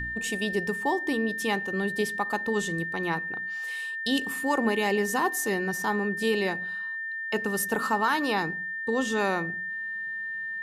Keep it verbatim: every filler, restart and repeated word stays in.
в виде дефолта эмитента, но здесь пока тоже непонятно. И форма реализации на самом деле этого страхования тоже